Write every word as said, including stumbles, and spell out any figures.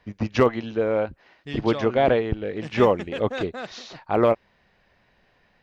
Ti, ti giochi il, il ti puoi jolly. giocare il, il jolly, ok. Allora,